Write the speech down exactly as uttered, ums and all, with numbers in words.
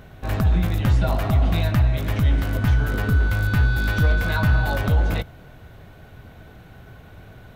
Believe in yourself. You can make your dreams come true. Drugs and alcohol will take